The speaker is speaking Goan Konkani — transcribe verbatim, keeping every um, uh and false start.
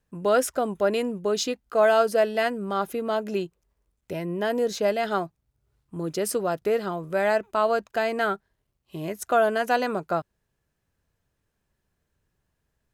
बस कंपनीन बशीक कळाव जाल्ल्यान माफी मागली तेन्ना निरशेलें हांव. म्हजे सुवातेर हांव वेळार पावत काय ना हेंच कळना जालें म्हाका.